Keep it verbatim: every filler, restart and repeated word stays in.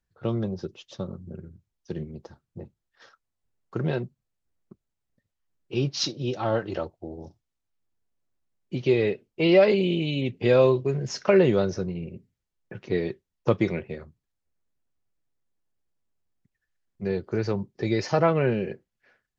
그런 면에서 추천을 드립니다. 네. 그러면 에이치이알이라고 이게 에이아이 배역은 스칼렛 요한슨이 이렇게 더빙을 해요. 네, 그래서 되게 사랑을